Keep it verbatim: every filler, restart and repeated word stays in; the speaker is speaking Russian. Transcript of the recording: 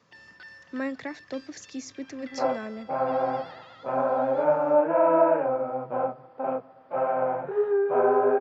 Майнкрафт топовский испытывает цунами.